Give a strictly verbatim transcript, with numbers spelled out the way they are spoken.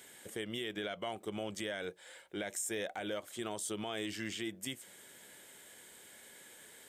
F M I et de la Banque mondiale. L'accès à leur financement est jugé difficile.